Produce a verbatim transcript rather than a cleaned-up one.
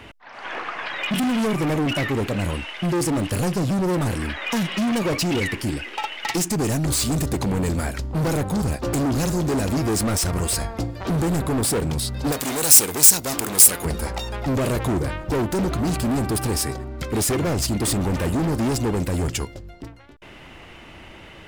Yo me voy a ordenar un taco de camarón, dos de mantarraya y uno de marlin. Ah, y un aguachile al tequila. Este verano siéntete como en el mar. Barracuda, el lugar donde la vida es más sabrosa. Ven a conocernos. La primera cerveza va por nuestra cuenta. Barracuda, Cuauhtémoc mil quinientos trece. Reserva al ciento cincuenta y uno, diez noventa y ocho.